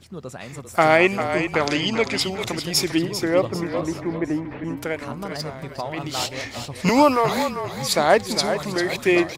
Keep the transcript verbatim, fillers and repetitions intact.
Nicht nur das Einsatz. Ein in Berliner gesucht, aber diese Wörter müssen nicht unbedingt hintereinander sein. Nur noch Seiten suchen möchte.